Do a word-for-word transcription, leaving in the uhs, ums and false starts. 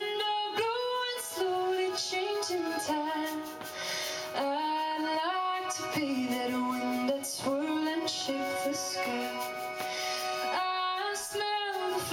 No growing slowly changing time. I'd like to be that wind that swirl and shake the sky.